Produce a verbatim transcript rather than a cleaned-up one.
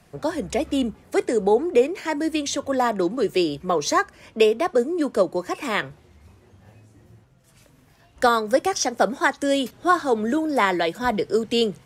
có hình trái tim với từ bốn đến hai mươi viên sô-cô-la đủ mùi vị, màu sắc để đáp ứng nhu cầu của khách hàng. Còn với các sản phẩm hoa tươi, hoa hồng luôn là loại hoa được ưu tiên.